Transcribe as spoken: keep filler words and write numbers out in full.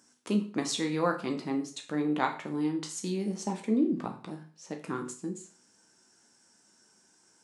"I think Mister York intends to bring Doctor Lamb to see you this afternoon, Papa," said Constance.